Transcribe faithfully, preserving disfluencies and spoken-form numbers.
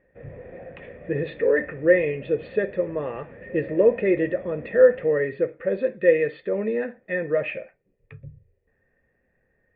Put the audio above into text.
The historic range of Setomaa is located on territories of present-day Estonia and Russia.